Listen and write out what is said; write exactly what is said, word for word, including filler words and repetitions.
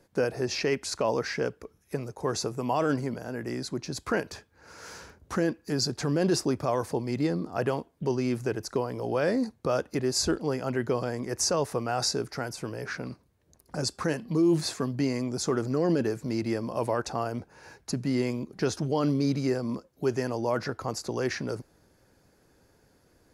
that has shaped scholarship in the course of the modern humanities, which is print. Print is a tremendously powerful medium. I don't believe that it's going away, but it is certainly undergoing itself a massive transformation as print moves from being the sort of normative medium of our time to being just one medium within a larger constellation of